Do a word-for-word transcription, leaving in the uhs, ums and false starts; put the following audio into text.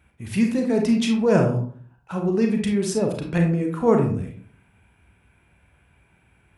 If you think I teach you well, I will leave it to yourself to pay me accordingly."